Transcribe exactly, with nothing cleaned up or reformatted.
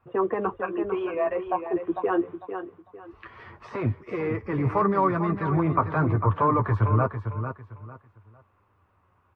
que nos permite llegar a estas conclusiones. Sí, eh, el informe obviamente es muy impactante por todo lo que se relata.